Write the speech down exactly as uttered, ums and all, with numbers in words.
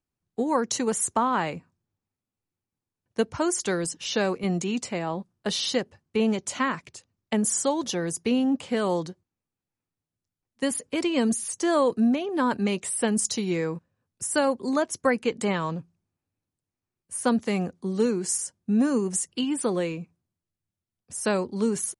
or to a spy. The posters show in detail a ship being attacked and soldiers being killed. This idiom still may not make sense to you, so let's break it down. Something loose moves easily. So loose